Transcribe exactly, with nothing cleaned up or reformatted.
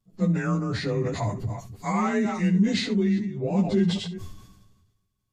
The mariner showed up. I initially wanted